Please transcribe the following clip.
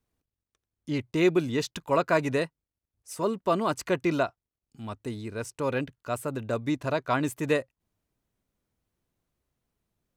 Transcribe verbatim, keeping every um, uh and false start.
ಈ ಟೇಬಲ್ ಎಷ್ಟ್ ಕೊಳಕಾಗಿದೆ, ಸ್ವಲ್ಪನೂ ಅಚ್ಕಟ್ಟಿಲ್ಲ ಮತ್ತೆ ಈ ರೆಸ್ಟೋರೆಂಟ್ ಕಸದ್ ಡಬ್ಬಿ ಥರ ಕಾಣಿಸ್ತಿದೆ.